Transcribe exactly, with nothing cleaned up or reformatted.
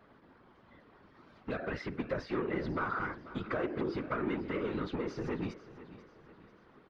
La precipitación es baja y cae principalmente en los meses de diciembre.